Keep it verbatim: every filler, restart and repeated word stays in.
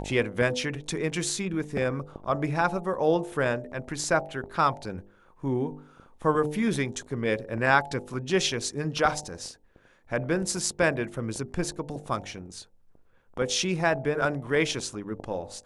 She had ventured to intercede with him on behalf of her old friend and preceptor Compton, who, for refusing to commit an act of flagitious injustice, had been suspended from his episcopal functions. But she had been ungraciously repulsed.